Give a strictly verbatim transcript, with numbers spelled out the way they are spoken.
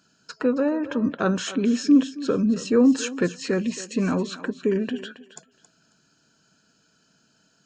gewählt und anschließend zur Missionsspezialistin ausgebildet.